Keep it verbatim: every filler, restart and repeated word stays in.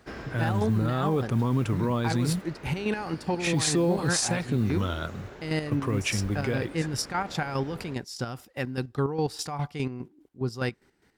And now, at the moment of rising, hanging out in Total she saw a second man and, approaching the uh, gate. In the Scotch aisle looking at stuff, and the girl stalking was like